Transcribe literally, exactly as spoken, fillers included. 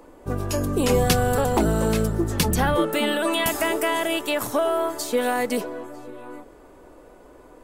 Thabo pelong ya kankare ke kgoshigadi